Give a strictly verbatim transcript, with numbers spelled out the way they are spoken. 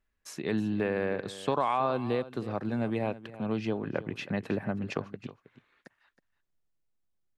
ال- السرعة اللي هي بتظهر لنا بيها التكنولوجيا والابليكيشنات اللي احنا بنشوفها دي.